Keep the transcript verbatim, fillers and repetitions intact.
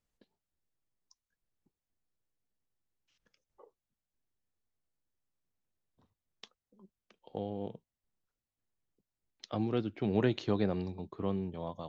어 아무래도 좀 오래 기억에 남는 건 그런 영화가